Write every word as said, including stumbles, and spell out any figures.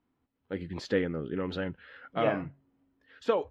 Like you can stay in those, you know what I'm saying? Yeah. Um, so